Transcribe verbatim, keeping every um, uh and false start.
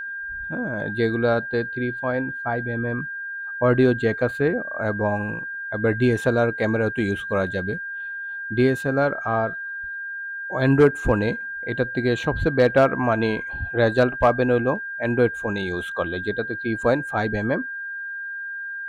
হ্যাঁ, যেগুলাতে three point five M M audio Jack আছে এবং আবার ডিএসএলআর ক্যামেরাও তো ইউজ করা যাবে। ডিএসএলআর আর অ্যান্ড্রয়েড ফোনে এটার থেকে সবচেয়ে বেটার মানে রেজাল্ট পাবেন হলো অ্যান্ড্রয়েড ফোনে ইউজ করলে, যেটাতে three point five M M